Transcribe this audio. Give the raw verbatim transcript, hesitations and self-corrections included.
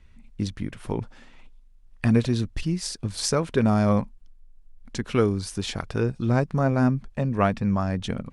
is beautiful. And it is a piece of self-denial to close the shutter, light my lamp, and write in my journal.